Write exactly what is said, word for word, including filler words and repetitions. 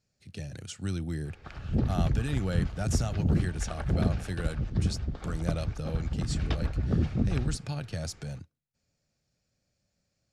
again. It was really weird. Uh, but anyway, that's not what we're here to talk about. I figured I'd just bring that up, though, in case you were like, hey, where's the podcast been?